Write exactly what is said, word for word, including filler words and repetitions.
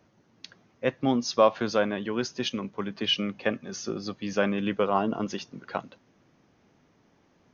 Edmunds war für seine juristischen und politischen Kenntnisse sowie seine liberalen Ansichten bekannt.